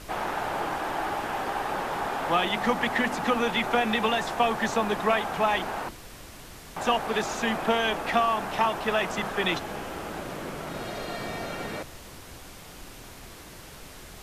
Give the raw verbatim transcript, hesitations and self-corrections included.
Well, you could be critical of the defending, but let's focus on the great play. It's off with a superb, calm, calculated finish.